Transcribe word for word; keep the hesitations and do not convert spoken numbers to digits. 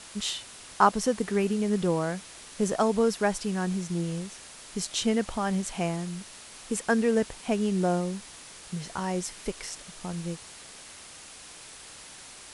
opposite the grating in the door, his elbows resting on his knees, his chin upon his hand, his underlip hanging low, and his eyes fixed upon Vic.